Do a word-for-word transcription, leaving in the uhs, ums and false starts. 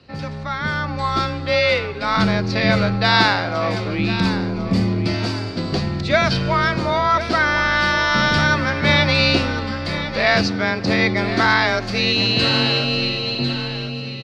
To find one day Lonnie Taylor died of greed. Just one more farm and many that's been taken by a thief.